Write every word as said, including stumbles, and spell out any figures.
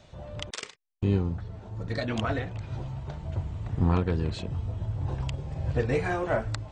Tío. Pues te cayó mal, ¿eh? Mal cayó, sí. ¿Pendeja ahora?